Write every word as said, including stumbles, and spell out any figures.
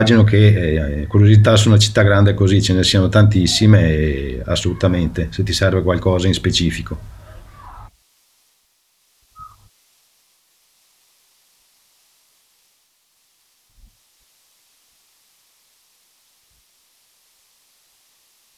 immagino che eh, curiosità su una città grande così ce ne siano tantissime, e assolutamente, se ti serve qualcosa in specifico.